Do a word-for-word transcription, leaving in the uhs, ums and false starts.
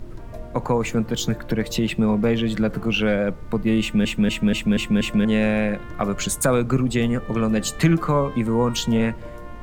okołoświątecznych, które chcieliśmy obejrzeć, dlatego że podjęliśmy śmy, śmy, śmy, śmy, śmy, nie, aby przez cały grudzień oglądać tylko i wyłącznie